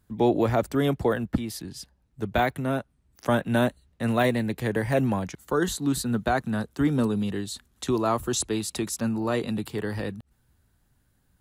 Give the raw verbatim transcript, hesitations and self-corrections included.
boat will have three important pieces: the back nut, front nut, and light indicator head module. First, loosen the back nut three millimeters to allow for space to extend the light indicator head.